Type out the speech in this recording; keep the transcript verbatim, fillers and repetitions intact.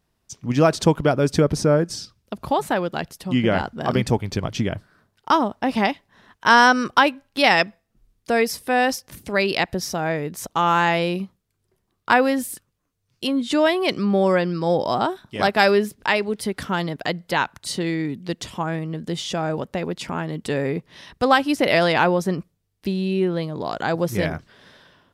Would you like to talk about those two episodes? Of course I would like to talk you go. about them. I've been talking too much. You go. Oh, okay. Um, I yeah, those first three episodes, I I was enjoying it more and more. Yeah. Like I was able to kind of adapt to the tone of the show, what they were trying to do. But like you said earlier, I wasn't feeling a lot. I wasn't yeah.